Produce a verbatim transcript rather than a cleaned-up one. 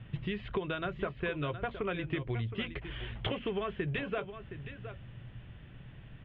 La justice condamna certaines personnalités politiques. Trop souvent, c'est désaccord.